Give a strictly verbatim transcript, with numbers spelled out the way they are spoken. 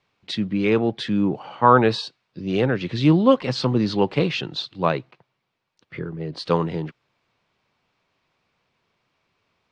to be able to harness the energy. Because you look at some of these locations, like the Pyramid, Stonehenge,